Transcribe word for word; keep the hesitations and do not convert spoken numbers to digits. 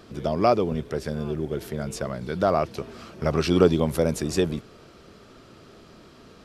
Da un lato con il Presidente De Luca il finanziamento e dall'altro la procedura di conferenza di servizi.